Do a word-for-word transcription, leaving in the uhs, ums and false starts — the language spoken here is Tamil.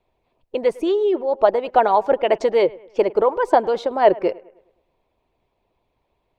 இந்த சிஇஓ பதவிக்கான ஆஃபர் கிடைச்சது எனக்கு ரொம்ப சந்தோஷமா இருக்கு.